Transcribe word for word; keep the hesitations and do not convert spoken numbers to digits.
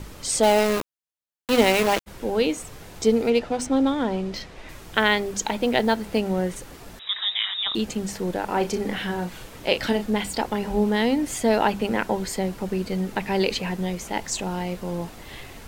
So, you know, like, boys didn't really cross my mind. And I think another thing was eating disorder. I didn't have, it kind of messed up my hormones. So I think that also probably didn't, like, I literally had no sex drive or